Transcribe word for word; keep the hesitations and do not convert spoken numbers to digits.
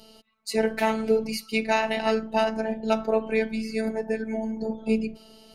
cercando di spiegare al padre la propria visione del mondo e di